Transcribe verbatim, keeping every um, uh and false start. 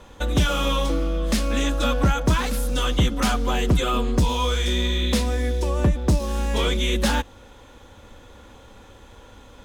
Легко пропасть, но не пропадем. Ой, ой, ой, ой, ой,